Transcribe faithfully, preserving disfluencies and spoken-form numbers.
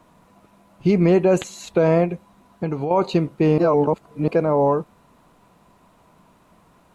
He made us stand and watch him pay out of Nicanor.